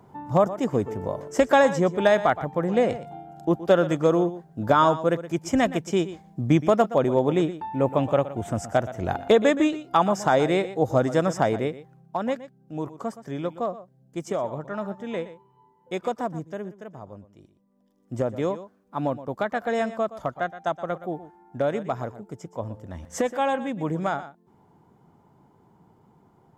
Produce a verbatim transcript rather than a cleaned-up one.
भर्ती होइथिबो। से काले झियो पिलाए पाठ पढ़िले उत्तर दिगरु गाँव पर किछि ना किछि विपद पड़िबो बोली लोकंकर कुसंस्कार थिला। एबे भी आम साइरे ओ हरिजन साइरे अनेक मूर्ख स्त्री लोक किछि अघटन घटिले एकथा भितर भितर भावंती, जदियो आम टोका टाकालियांक थटा तापर को डरी बाहर को किछि कहंती नाही। से कालर भी बुढ़ीमा